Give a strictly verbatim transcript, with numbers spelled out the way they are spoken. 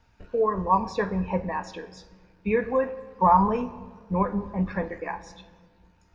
four long-serving headmasters: Beardwood, Bromley, Norton and Prendergast.